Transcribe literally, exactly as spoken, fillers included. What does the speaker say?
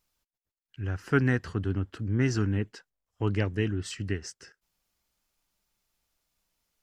La fenêtre de notre maisonnette regardait le sud-est.